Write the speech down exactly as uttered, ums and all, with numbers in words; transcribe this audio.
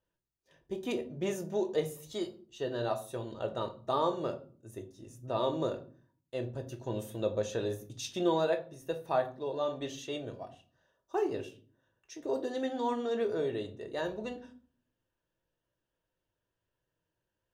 Peki biz bu eski jenerasyonlardan daha mı zekiyiz? Daha mı empati konusunda başarılıyız? İçkin olarak bizde farklı olan bir şey mi var? Hayır. Çünkü o dönemin normları öyleydi. Yani bugün